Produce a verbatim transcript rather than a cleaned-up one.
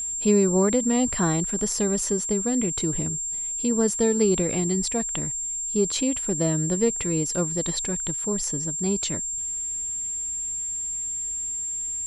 He rewarded mankind for the services they rendered to him. He was their leader and instructor. He achieved for them the victories over the destructive forces of nature.